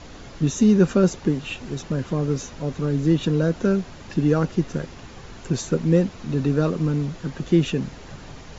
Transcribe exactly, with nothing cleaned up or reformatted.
You see, the first page is my father's authorization letter to the architect to submit the development application.